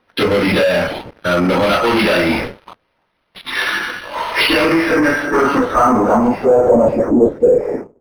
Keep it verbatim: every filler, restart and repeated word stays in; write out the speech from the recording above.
toho lidé mnoho napovídají. Chtěl bych se dnes společně s vámi zamyslet o našich ústech.